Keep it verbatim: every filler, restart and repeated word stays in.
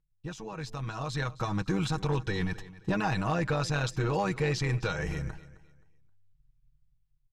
Ja suoristamme asiakkaamme tylsät rutiinit, ja näin aikaa säästyy oikeisiin töihin.